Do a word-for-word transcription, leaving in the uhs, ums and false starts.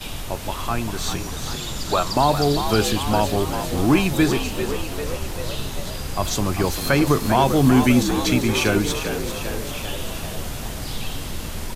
of Behind the Scenes, where Marvel versus. Marvel revisits of some of your favorite Marvel movies and T V shows.